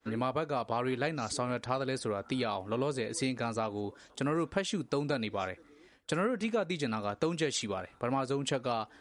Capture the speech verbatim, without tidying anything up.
မြန်မာဘက်ကဘာတွေလိုက်နာဆောင်ရွက်ထားသလဲဆိုတာသိရအောင်လောလောဆယ်အစီရင်ခံစာကိုကျွန်တော်တို့ဖတ်ရှုသုံးသပ်နေပါတယ်ကျွန်တော်တို့အဓိကသိချင်တာကသုံးချက်ရှိပါတယ်ပထမဆုံးချက်က